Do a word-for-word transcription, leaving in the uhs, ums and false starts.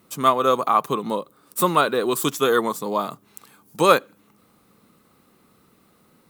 them out, whatever, I'll put them up. Something like that. We'll switch it up every once in a while. But